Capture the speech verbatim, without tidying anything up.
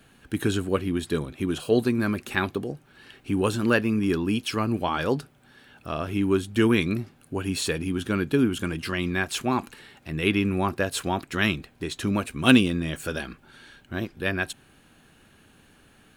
because of what he was doing. He was holding them accountable. He wasn't letting the elites run wild. Uh, he was doing what he said he was going to do. He was going to drain that swamp, and they didn't want that swamp drained. There's too much money in there for them, right? Then that's